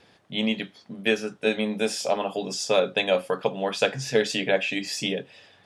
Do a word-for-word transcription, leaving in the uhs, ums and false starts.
you need to visit. I mean, this I'm gonna hold this uh, thing up for a couple more seconds there so you can actually see it.